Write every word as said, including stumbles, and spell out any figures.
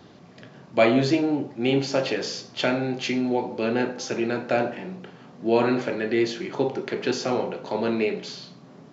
By using Names such as Chan Cheng Wah Bernard Selena Tan and Warren Fernandez We Hope to capture Some of The Common Names